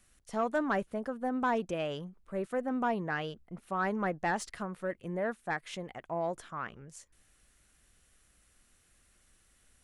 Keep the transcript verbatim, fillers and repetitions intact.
Tell them I think of them by day, pray for them by night, and find my best comfort in their affection at all times.